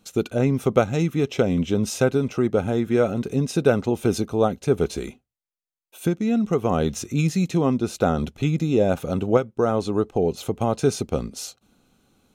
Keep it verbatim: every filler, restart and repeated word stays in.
that aim for behavior change in sedentary behavior and incidental physical activity. Fibion provides easy-to-understand P D F and web browser reports for participants.